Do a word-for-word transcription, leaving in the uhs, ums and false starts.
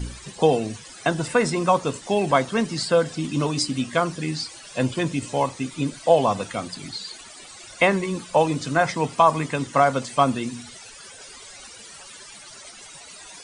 coal and the phasing out of coal by twenty thirty in O E C D countries and twenty forty in all other countries, ending all international public and private funding